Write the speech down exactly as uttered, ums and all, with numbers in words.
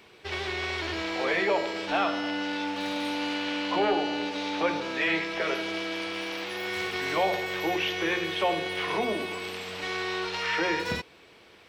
Away you go. Now. Gå förnekare. Blott hos den som tror sker.